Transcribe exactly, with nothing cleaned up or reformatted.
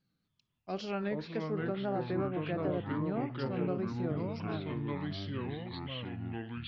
Els renecs que surten de la teva boqueta de pinyó són deliciosos, nano.